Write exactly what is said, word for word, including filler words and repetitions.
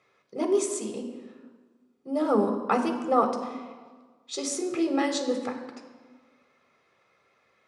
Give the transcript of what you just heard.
Let me see. No, I think not. She simply mentioned the fact.